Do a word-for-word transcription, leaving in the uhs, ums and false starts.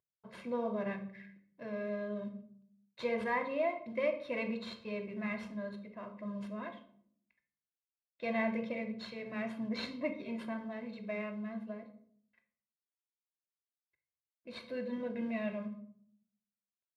Tatlı olarak e, cezerye, bir de kerebiç diye bir Mersin özgü tatlımız var. Genelde kerebiçi Mersin dışındaki insanlar hiç beğenmezler. Hiç duydun mu bilmiyorum.